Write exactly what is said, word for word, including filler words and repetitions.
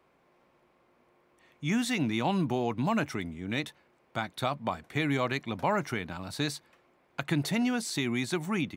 Using the onboard monitoring unit, backed up by periodic laboratory analysis, a continuous series of readings